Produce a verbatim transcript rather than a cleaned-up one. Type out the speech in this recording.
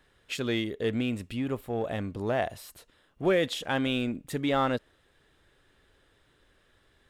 Actually, it means beautiful and blessed, which, I mean, to be honest,